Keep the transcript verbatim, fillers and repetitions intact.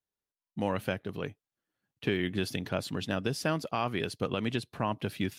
more effectively to your existing customers. Now, this sounds obvious, but let me just prompt a few